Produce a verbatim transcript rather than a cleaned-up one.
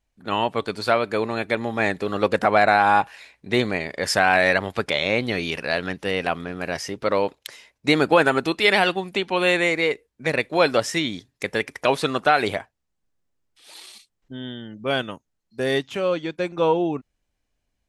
No, porque tú sabes que uno en aquel momento, uno lo que estaba era, dime, o sea, éramos pequeños y realmente la meme era así, pero dime, cuéntame, ¿tú tienes algún tipo de, de, de, de recuerdo así que te, que te cause nostalgia? Mm, bueno, de hecho yo tengo uno